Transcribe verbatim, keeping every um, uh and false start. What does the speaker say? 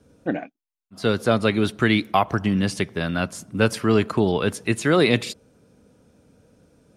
They're not. So it sounds like it was pretty opportunistic then. That's that's really cool. It's it's really interesting.